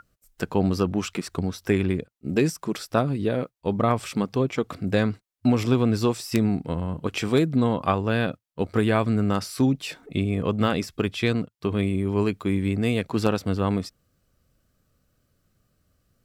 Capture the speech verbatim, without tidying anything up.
в такому забушківському стилі дискурс, та, я обрав шматочок, де, можливо, не зовсім очевидно, але оприявнена суть і одна із причин тої великої війни, яку зараз ми з вами